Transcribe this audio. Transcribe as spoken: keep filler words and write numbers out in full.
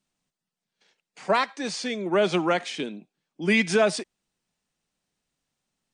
Practicing resurrection leads us